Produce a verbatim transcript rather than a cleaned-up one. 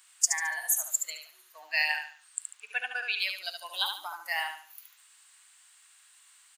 சேனலை சப்ஸ்கிரைப் பண்ணிக்கோங்க. இப்போ நம்ம வீடியோக்குள்ளே போகலாம் வாங்க.